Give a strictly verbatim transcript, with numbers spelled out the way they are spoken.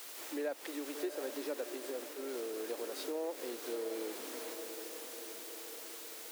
Mais la priorité, ça va être déjà d'apaiser un peu euh, les relations et de